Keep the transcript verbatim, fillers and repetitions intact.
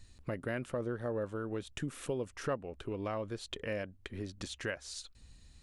My grandfather, however, was too full of trouble to allow this to add to his distress.